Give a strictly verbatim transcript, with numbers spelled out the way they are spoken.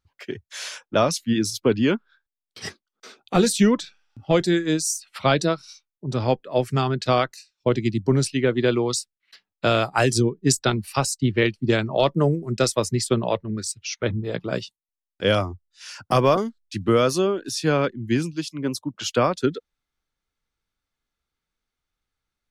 Okay. Lars, wie ist es bei dir? Alles gut. Heute ist Freitag, unser Hauptaufnahmetag. Heute geht die Bundesliga wieder los. Äh, also ist dann fast die Welt wieder in Ordnung. Und das, was nicht so in Ordnung ist, besprechen wir ja gleich. Ja, aber die Börse ist ja im Wesentlichen ganz gut gestartet.